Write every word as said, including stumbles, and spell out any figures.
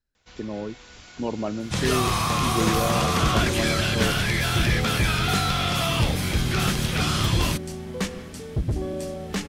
que no voy. Normalmente yo iba a...